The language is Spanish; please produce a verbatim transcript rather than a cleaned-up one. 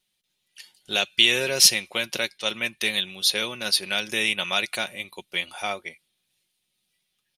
La piedra se encuentra actualmente en el Museo Nacional de Dinamarca en Copenhague.